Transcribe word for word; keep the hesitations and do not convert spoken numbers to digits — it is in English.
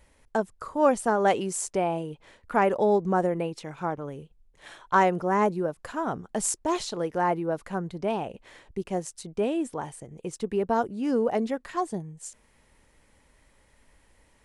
"Of course I'll let you stay," cried Old Mother Nature heartily. "I am glad you have come, especially glad you have come today, because today's lesson is to be about you and your cousins."